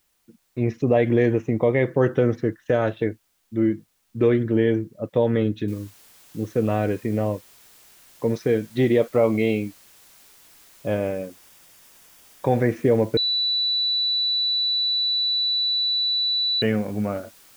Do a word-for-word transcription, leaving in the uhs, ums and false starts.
em estudar inglês, assim, qual que é a importância que você acha do, do inglês atualmente no, no cenário, assim, não? Como você diria para alguém é, convencer uma pessoa que tem alguma